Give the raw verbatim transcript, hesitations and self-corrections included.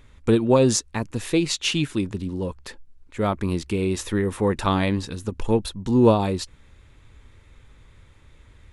but it was at the face chiefly that he looked, dropping his gaze three or four times as the Pope's blue eyes